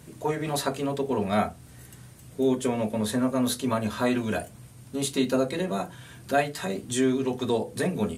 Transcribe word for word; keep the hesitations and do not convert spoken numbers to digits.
小指の先のところが包丁のこの背中の隙間に入るぐらいにしていただければ、だいたいじゅうろくどぜん後に